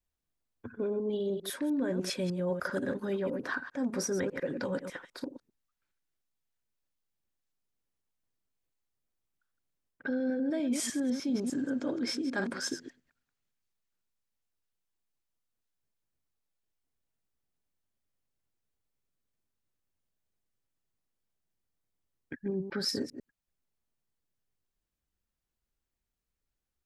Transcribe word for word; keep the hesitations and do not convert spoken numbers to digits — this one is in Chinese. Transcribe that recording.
嗯，你出门前有可能会用它，但不是每个人都会这样做。呃，类似性质的东西，但不是。嗯，不是。